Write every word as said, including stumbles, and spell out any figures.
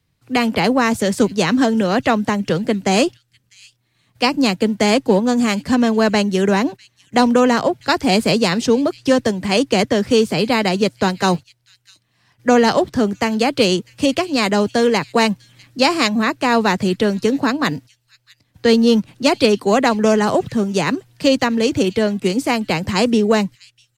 đang trải qua sự sụt giảm hơn nữa trong tăng trưởng kinh tế. Các nhà kinh tế của ngân hàng Commonwealth Bank dự đoán đồng đô la Úc có thể sẽ giảm xuống mức chưa từng thấy kể từ khi xảy ra đại dịch toàn cầu. Đô la Úc thường tăng giá trị khi các nhà đầu tư lạc quan, giá hàng hóa cao và thị trường chứng khoán mạnh. Tuy nhiên, giá trị của đồng đô la Úc thường giảm khi tâm lý thị trường chuyển sang trạng thái bi quan.